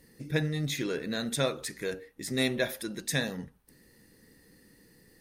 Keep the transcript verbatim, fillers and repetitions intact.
The peninsula in Antarctica is named after the town.